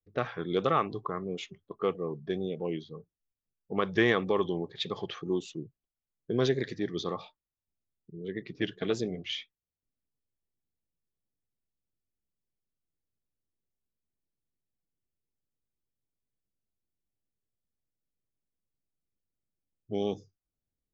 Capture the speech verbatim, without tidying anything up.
صح، الإدارة عندكم يا عم مش مستقرة والدنيا بايظة، وماديا برضه ما كانش باخد فلوس، و- في مشاكل كتير بصراحة. مشاكل كتير كان لازم يمشي. مم.